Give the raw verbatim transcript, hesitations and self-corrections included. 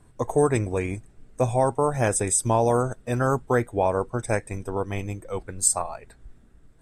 Accordingly, the harbour has a smaller inner breakwater protecting the remaining open side.